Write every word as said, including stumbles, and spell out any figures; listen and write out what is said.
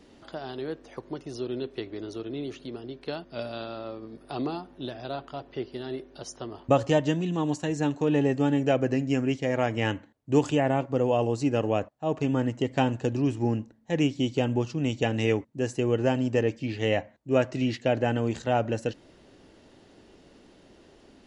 ئەنوێت حکومەتی زۆرینە پێک بێنە زۆرینی نیشتیمانی کە ئەمە لە عێراقا پێکهێنانی ئەستەمە. بەختیار جەمیل مامۆستای زانکۆ لە لێدوانێکدا بە دەنگی ئەمریکای ڕاگەیاند دۆخی عێراق بەرەو ئاڵۆزی دەڕوات، هاوپەیمانەتیەکان کە دروست بوون هەرێکێکیان بۆچوونێکیان هەیە و دەستێوەردانی دەرەکیش هەیە، دواتریش کاردانەوەی خراپ لەسەر